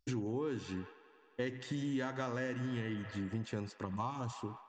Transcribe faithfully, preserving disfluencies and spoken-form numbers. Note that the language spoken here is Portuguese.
vejo hoje é que a galerinha aí de vinte anos para baixo